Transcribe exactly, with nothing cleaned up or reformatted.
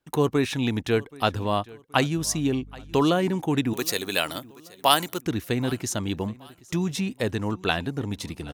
Corporation limited അഥവാ I O C L തൊള്ളായിരം കോടി രൂപ ചെലവിലാണ് പാനിപ്പത്ത് റിഫൈനറിക്ക് സമീപം ടു ജി എഥനോൾ പ്ലാന്റ് നിർമ്മിച്ചിരിക്കുന്നത്.